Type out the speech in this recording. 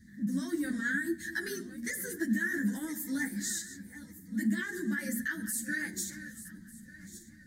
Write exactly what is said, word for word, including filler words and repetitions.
blow your mind? I mean, this is the God of all flesh, the God who by his outstretched